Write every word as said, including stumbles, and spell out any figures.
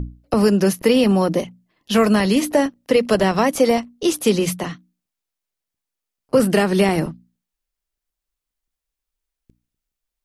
в индустрии моды, журналиста, преподавателя и стилиста. Поздравляю!